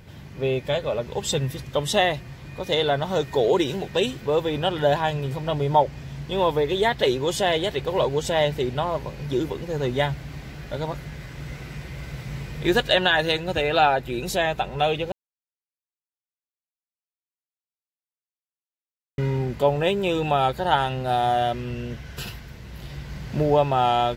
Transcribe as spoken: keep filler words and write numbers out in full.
về cái gọi là cái option trong xe. Có thể là nó hơi cổ điển một tí bởi vì nó là đời hai nghìn không trăm mười một, nhưng mà về cái giá trị của xe, giá trị cốt lõi của xe thì nó vẫn giữ vững theo thời gian. Đó các bác. Yêu thích em này thì em có thể là chuyển xe tận nơi cho các. Còn nếu như mà khách hàng uh, mua mà